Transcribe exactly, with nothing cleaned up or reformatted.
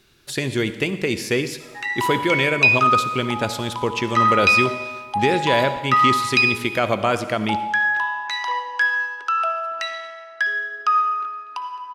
mil novecentos e oitenta e seis e foi pioneira no ramo da suplementação esportiva no Brasil, desde a época em que isso significava basicamente